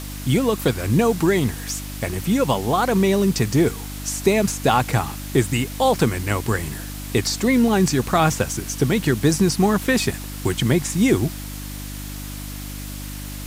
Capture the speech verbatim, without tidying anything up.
You look for the no-brainers, and if you have a lot of mailing to do, Stamps dot com is the ultimate no-brainer. It streamlines your processes to make your business more efficient, which makes you